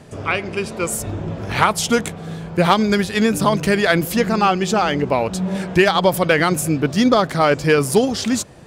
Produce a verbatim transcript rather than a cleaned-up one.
Eigentlich das Herzstück. Wir haben nämlich in den Soundcaddy einen Vier-Kanal-Mischer eingebaut, der aber von der ganzen Bedienbarkeit her so schlicht